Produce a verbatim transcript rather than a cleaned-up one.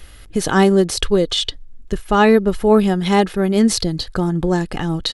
His eyelids twitched. The fire before him had for an instant gone black out.